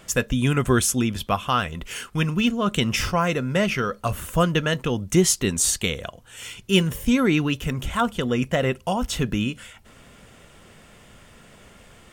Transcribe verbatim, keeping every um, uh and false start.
that the universe leaves behind when we look and try to measure a fundamental distance scale. In theory, we can calculate that it ought to be